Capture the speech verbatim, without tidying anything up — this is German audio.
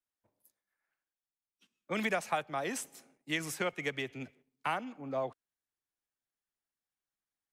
Und wie das halt mal ist, Jesus hört die Gebete an und auch